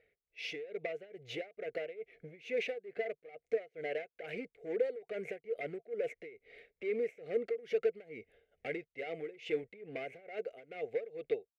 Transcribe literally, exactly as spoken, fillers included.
Share बाजार ज्या प्रकारे विशेषाधिकार प्राप्त असणाऱ्या काही थोड्या लोकांसाठी अनुकूल असते ते मी सहन करू शकत नाही आणि त्यामुळे शेवटी माझा राग अनावर होतो.